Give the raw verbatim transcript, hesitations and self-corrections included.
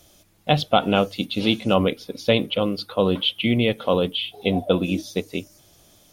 Espat now teaches economics at Saint John's College Junior College in Belize City.